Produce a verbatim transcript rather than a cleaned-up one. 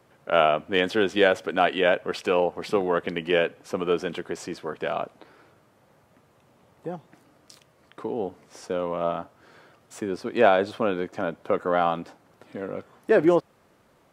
Uh, the answer is yes, but not yet. We're still we're still working to get some of those intricacies worked out. Yeah. Cool. So uh, let's see this. Yeah, I just wanted to kind of poke around here. Yeah, if you want.